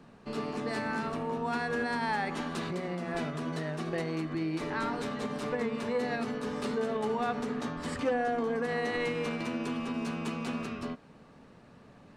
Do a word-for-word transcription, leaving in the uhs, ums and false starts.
Now I like him, and maybe I'll just fade him, so I'm scouting.